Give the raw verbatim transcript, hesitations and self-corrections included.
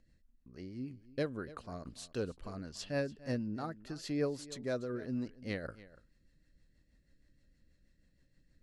Every clown stood upon his head and knocked his heels together in the air.